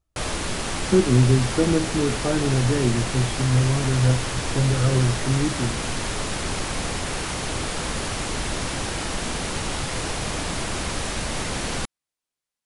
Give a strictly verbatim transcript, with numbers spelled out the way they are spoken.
Certainly, there's so much more time in a day because you no longer have to spend hours commuting.